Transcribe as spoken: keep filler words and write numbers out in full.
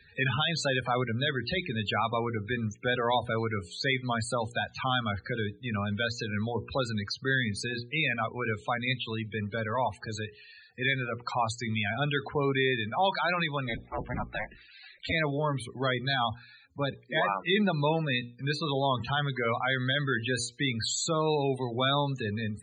In hindsight, if I would have never taken the job, I would have been better off. I would have saved myself that time. I could have, you know, invested in more pleasant experiences, and I would have financially been better off because it, it ended up costing me. I underquoted, and all. I don't even want to open up that can of worms right now. But wow. at, in the moment, and this was a long time ago, I remember just being so overwhelmed and, and